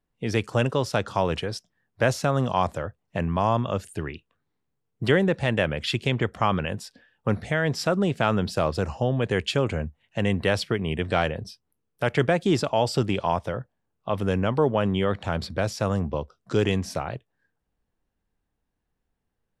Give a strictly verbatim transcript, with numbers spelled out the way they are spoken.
is a clinical psychologist, best-selling author, and mom of three. During the pandemic, she came to prominence when parents suddenly found themselves at home with their children and in desperate need of guidance. Doctor Becky is also the author of the number one New York Times best-selling book, Good Inside.